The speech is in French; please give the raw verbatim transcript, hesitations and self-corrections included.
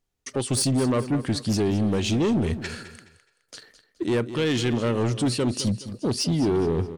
je pense aussi bien maintenant que ce qu'ils avaient imaginé, mais... Et après, j'aimerais rajouter aussi un petit point aussi, euh,